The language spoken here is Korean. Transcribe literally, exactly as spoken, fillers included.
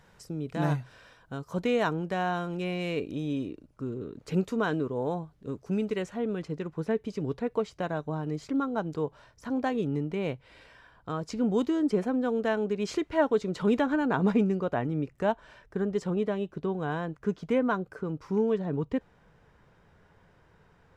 있습니다. 네. 어, 거대 양당의 이 그 쟁투만으로 국민들의 삶을 제대로 보살피지 못할 것이다라고 하는 실망감도 상당히 있는데 어, 지금 모든 제삼 정당들이 실패하고 지금 정의당 하나 남아있는 것 아닙니까? 그런데 정의당이 그동안 그 기대만큼 부응을 잘 못했